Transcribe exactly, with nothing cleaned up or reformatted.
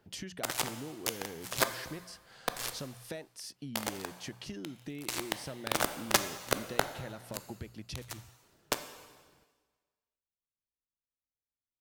tysk arkeolog øh, Carl Schmitt, som fandt i øh, Tyrkiet det, øh, som man i, øh, i dag kalder for Göbekli Tepe.